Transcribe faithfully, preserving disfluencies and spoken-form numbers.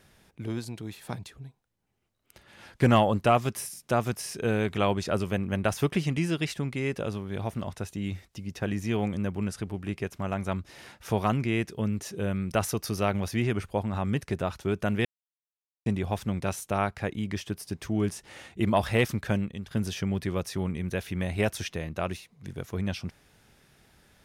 lösen durch Feintuning. Genau, und da wird, da wird, äh, glaube ich, also wenn, wenn das wirklich in diese Richtung geht, also wir hoffen auch, dass die Digitalisierung in der Bundesrepublik jetzt mal langsam vorangeht und ähm, das sozusagen, was wir hier besprochen haben, mitgedacht wird, dann wäre die Hoffnung, dass da K I-gestützte Tools eben auch helfen können, intrinsische Motivation eben sehr viel mehr herzustellen. Dadurch, wie wir vorhin ja schon